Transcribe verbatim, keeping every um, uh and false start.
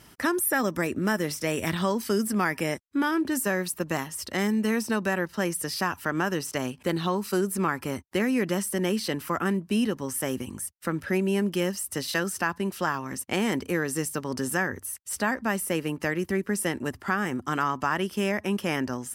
Come celebrate Mother's Day at Whole Foods Market. Mom deserves the best, and there's no better place to shop for Mother's Day than Whole Foods Market. They're your destination for unbeatable savings, from premium gifts to show-stopping flowers and irresistible desserts. Start by saving thirty-three percent with Prime on all body care and candles.